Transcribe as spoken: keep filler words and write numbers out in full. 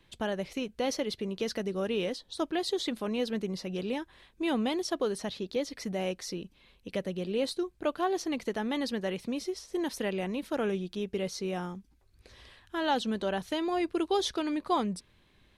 παραδεχθεί τέσσερις ποινικές κατηγορίες στο πλαίσιο συμφωνίας με την εισαγγελία, μειωμένες από τις αρχικές εξήντα έξι. Οι καταγγελίες του προκάλεσαν εκτεταμένες μεταρρυθμίσεις στην Αυστραλιανή φορολογική υπηρεσία. Αλλάζουμε τώρα θέμα. Ο Υπουργός Οικονομικών